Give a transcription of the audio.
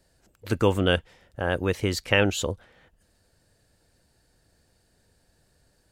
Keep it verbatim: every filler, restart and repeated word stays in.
the governor uh, with his council.